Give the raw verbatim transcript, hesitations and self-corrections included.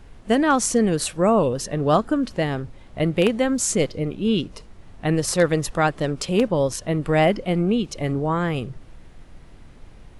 Then Alcinous rose and welcomed them, and bade them sit and eat. And the servants brought them tables, and bread, and meat, and wine.